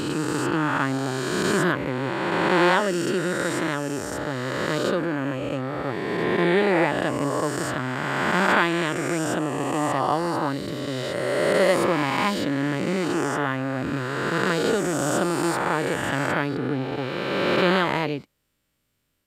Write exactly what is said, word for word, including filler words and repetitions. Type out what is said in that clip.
reality T V personalities. My children are my thing. I'm really wrapped up and focused on trying now to bring some of the things I've always wanted to do. That's where my passion and my energy is lying right now. My children and some of these projects I'm trying to bring forward. And now added